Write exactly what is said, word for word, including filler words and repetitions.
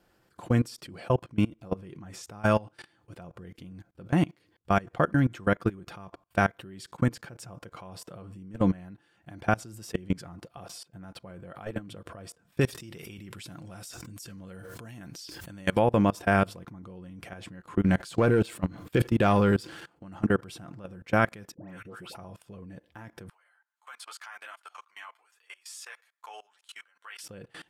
Quince to help me elevate my style without breaking the bank. By partnering directly with top factories, Quince cuts out the cost of the middleman and passes the savings on to us. And that's why their items are priced fifty to eighty percent less than similar brands. And they have all the must-haves like Mongolian cashmere crew neck sweaters from fifty dollars, one hundred percent leather jackets, and versatile flow knit activewear. Quince was kind enough to hook me up with a sick gold Cuban bracelet